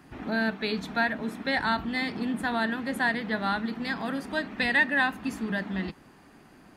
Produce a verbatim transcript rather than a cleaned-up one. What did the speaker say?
Page पर, उस पर आपने इन सवालों के सारे जवाब लिखने हैं और उसको एक पैराग्राफ की सूरत में लिखना।